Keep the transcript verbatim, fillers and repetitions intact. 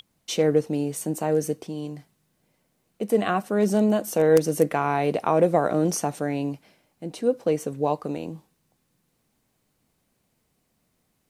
shared with me since I was a teen. It's an aphorism that serves as a guide out of our own suffering and to a place of welcoming.